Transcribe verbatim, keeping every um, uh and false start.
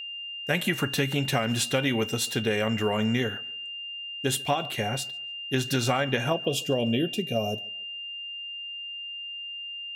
Thank you for taking time to study with us today on Drawing Near. This podcast is designed to help us draw near to God